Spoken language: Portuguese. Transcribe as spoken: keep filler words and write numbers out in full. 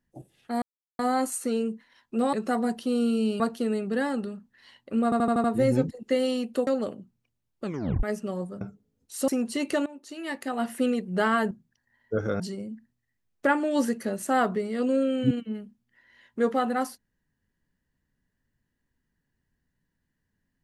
Ah, sim. Nossa, eu tava aqui, aqui lembrando, uma, uma vez eu Uhum. tentei tocar violão, mais nova. Só senti que eu não tinha aquela afinidade Aham. pra música, sabe? Eu não. Meu padrasto